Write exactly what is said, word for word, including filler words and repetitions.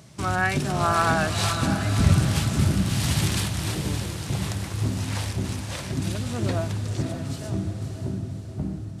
My gosh.